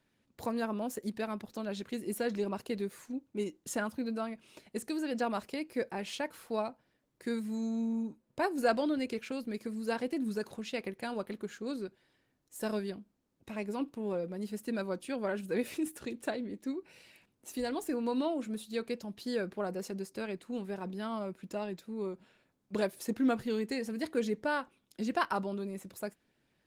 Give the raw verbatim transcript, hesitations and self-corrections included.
Premièrement, c'est hyper important le lâcher prise et ça, je l'ai remarqué de fou, mais c'est un truc de dingue. Est-ce que vous avez déjà remarqué qu'à chaque fois que vous pas vous abandonnez quelque chose, mais que vous arrêtez de vous accrocher à quelqu'un ou à quelque chose, ça revient? Par exemple, pour euh, manifester ma voiture, voilà, je vous avais fait une story time et tout. Finalement, c'est au moment où je me suis dit, ok, tant pis euh, pour la Dacia Duster et tout, on verra bien euh, plus tard et tout. euh. Bref, c'est plus ma priorité. Ça veut dire que j'ai pas, j'ai pas abandonné. C'est pour ça que